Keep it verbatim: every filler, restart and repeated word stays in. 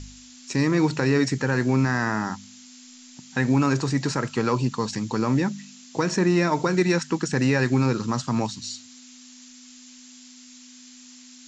Sí, me gustaría visitar alguna, alguno de estos sitios arqueológicos en Colombia. ¿Cuál sería o cuál dirías tú que sería alguno de los más famosos?